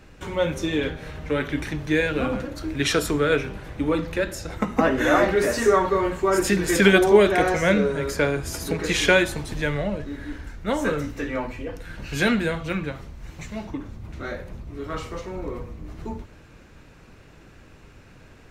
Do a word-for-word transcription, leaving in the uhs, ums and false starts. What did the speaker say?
Human, tu sais, genre avec le cri de guerre, non, euh, les chats sauvages, les Wildcats. Ah, il y a avec le style, encore une fois, le style, style rétro, rétro Catwoman, euh, avec sa, son petit chat et son petit diamant. Et... Non, sa euh, petite tenue en cuir. J'aime bien, j'aime bien. Franchement cool. Ouais, franchement. Euh...